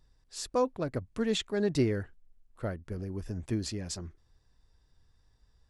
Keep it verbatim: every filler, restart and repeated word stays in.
"Spoke like a British grenadier," cried Billy with enthusiasm.